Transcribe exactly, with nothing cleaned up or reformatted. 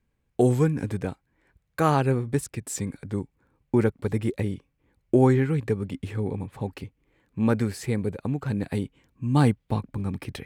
Oven ꯑꯗꯨꯗ ꯀꯥꯔꯕ ꯕꯤꯁꯀꯤꯠꯁꯤꯡ ꯑꯗꯨ ꯎꯔꯛꯄꯗꯒꯤ ꯑꯩ ꯑꯣꯏꯔꯔꯣꯏꯗꯕꯒꯤ ꯏꯍꯧ ꯑꯃ ꯐꯥꯎꯈꯤ ꯫ ꯃꯗꯨ ꯁꯦꯝꯕꯗ ꯑꯃꯨꯛ ꯍꯟꯅ ꯑꯩ ꯃꯥꯏ ꯄꯥꯛꯄ ꯉꯝꯈꯤꯗ꯭ꯔꯦ ꯫